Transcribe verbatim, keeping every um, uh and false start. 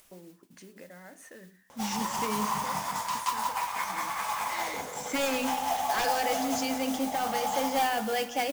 de graça. Sim. Sim. Agora eles dizem que talvez seja Black Eyed